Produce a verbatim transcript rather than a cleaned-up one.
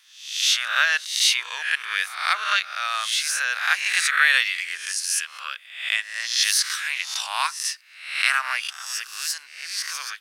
She led, she opened with, I would like, um, she said, I think it's a great idea to get business input, and then just kind of talked, and I'm like, I was like losing, maybe it's because I was like